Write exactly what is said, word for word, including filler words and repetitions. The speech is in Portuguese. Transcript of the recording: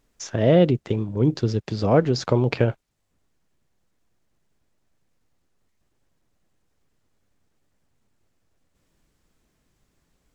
Série? Tem muitos episódios? Como que é?